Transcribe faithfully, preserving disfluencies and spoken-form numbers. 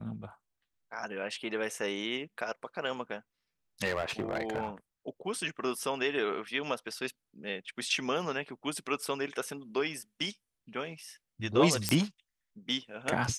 Caramba. Cara, eu acho que ele vai sair caro pra caramba, cara. Eu acho que vai, cara. O, o custo de produção dele, eu eu vi umas pessoas, é, tipo, estimando, né, que o custo de produção dele tá sendo dois bilhões de Dois dólares. bi? Bi, aham.